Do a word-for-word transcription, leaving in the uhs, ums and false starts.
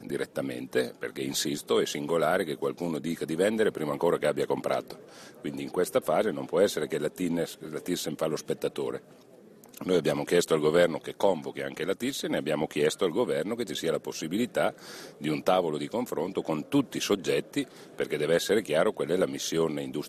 direttamente, perché insisto, è singolare che qualcuno dica di vendere prima ancora che abbia comprato, quindi in questa fase non può essere che la Thyssen fa lo spettatore. Noi abbiamo chiesto al governo che convochi anche la Thyssen e abbiamo chiesto al governo che ci sia la possibilità di un tavolo di confronto con tutti i soggetti, perché deve essere chiaro qual è la missione industriale